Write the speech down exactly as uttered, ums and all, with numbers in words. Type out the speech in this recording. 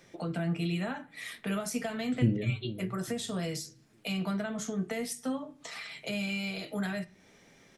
con tranquilidad, pero básicamente el, el proceso es, encontramos un texto, eh, una vez